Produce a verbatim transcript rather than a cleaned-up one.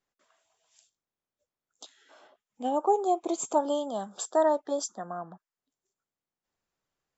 новогоднее представление старая песня мама